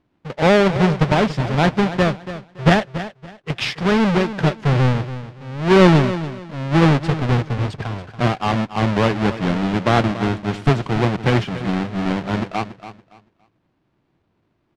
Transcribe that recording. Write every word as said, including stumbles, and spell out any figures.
for all of his devices. And I think that that, that, that extreme weight cut for him really, really took away from his power. Uh, I'm, I'm right with you. I mean, your body, there's, there's physical limitations. You know, and I'm, I'm,